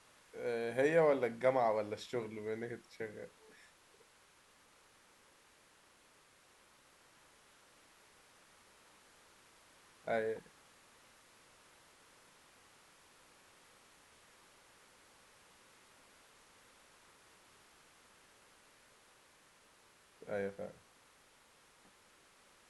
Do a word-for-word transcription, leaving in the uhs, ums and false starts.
آه، هي ولا الجامعة ولا الشغل بما انك انت شغال؟ اي. اي فعلا.